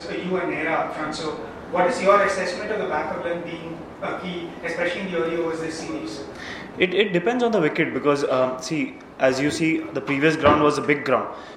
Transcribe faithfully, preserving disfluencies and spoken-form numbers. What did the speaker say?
So you and Nera up front. So what is your assessment of the backup line being a key, especially in the early overs this series? It, it depends on the wicket because, um, see, as you see, the previous ground was a big ground.